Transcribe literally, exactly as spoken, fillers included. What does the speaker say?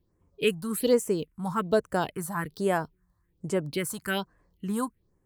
ایک دوسرے سے محبت کا اظہار کیا۔ جب جیسیکا لیو